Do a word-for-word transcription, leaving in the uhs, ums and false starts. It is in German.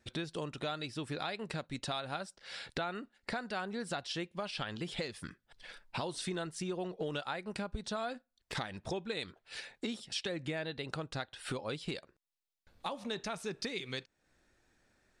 und gar nicht so viel Eigenkapital hast, dann kann Daniel Sadczyk wahrscheinlich helfen. Hausfinanzierung ohne Eigenkapital? Kein Problem. Ich stelle gerne den Kontakt für euch her. Auf eine Tasse Tee mit